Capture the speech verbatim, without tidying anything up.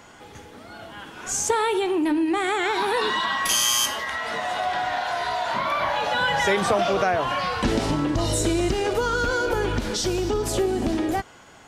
Sayang naman. Same song po tayo.